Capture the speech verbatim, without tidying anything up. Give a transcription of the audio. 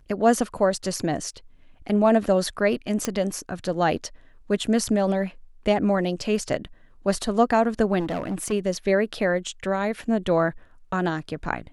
It was, of course, dismissed, and one of those great incidents of delight which Miss Milner that morning tasted was to look out of the window and see this very carriage drive from the door unoccupied.